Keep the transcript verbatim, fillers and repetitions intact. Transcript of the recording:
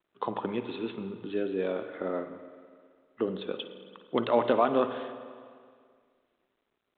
komprimiertes Wissen sehr, sehr äh, lohnenswert. Und auch da waren wir